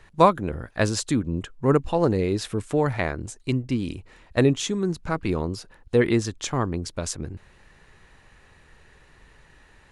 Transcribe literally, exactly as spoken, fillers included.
Wagner, as a student, wrote a Polonaise for four hands in D, and in Schumann's Papillons there is a charming specimen.